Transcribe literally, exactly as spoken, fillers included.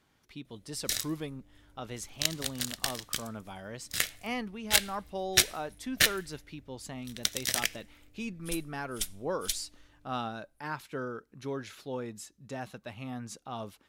people disapproving of his handling of coronavirus. And we had in our poll uh, two-thirds of people saying that they thought that he'd made matters worse uh, after George Floyd's death at the hands of